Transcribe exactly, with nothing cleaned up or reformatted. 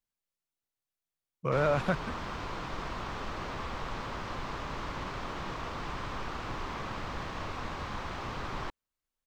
Bayağı.